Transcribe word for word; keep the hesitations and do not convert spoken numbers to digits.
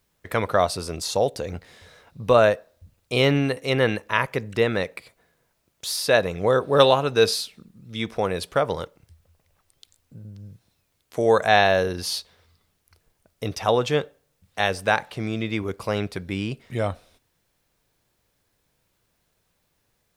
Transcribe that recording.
come across as insulting, but in in an academic setting where, where a lot of this viewpoint is prevalent, for as intelligent as that community would claim to be, yeah,